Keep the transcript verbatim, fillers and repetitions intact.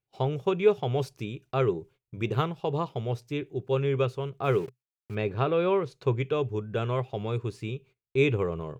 সংসদীয় সমষ্টি আৰু বিধানসভা সমষ্টিৰ উপ-নিৰ্বাচন আৰু মেঘালয়ৰ স্থগিত ভোটদানৰ সময়সূচী এই ধৰণৰ: